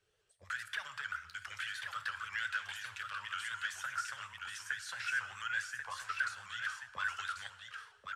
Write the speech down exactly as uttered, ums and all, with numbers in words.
Près d'une quarantaine de pompiers sont intervenus, intervention qui a permis de sauver cinq cents et sept cents chèvres menacées par cet incendie. Malheureusement,